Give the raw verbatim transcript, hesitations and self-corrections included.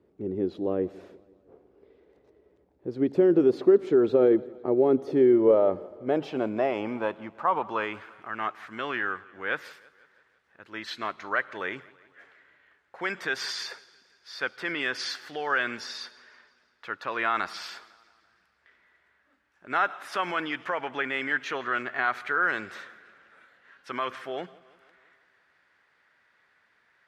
in his life. As we turn to the Scriptures, I, I want to uh, mention a name that you probably are not familiar with, at least not directly. Quintus Septimius Florens Tertullianus. Not someone you'd probably name your children after, and it's a mouthful.